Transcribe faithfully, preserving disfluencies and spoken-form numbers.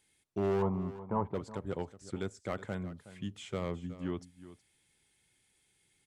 Und genau, ich glaube, es gab ja auch zuletzt gar kein Feature-Video